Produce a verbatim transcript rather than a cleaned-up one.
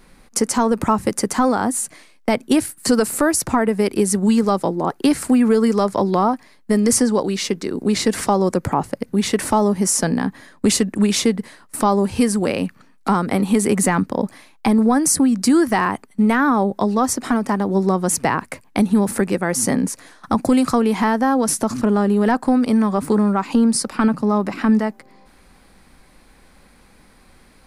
to tell the Prophet to tell us that if, so the first part of it is we love Allah. If we really love Allah, then this is what we should do. We should follow the Prophet. We should follow his sunnah. We should, we should follow his way um, and his example. And once we do that, now Allah subhanahu wa ta'ala will love us back and he will forgive our sins. أقول قولي هذا واستغفر الله لي ولكم إنه غفور رحيم سبحانك الله وبحمدك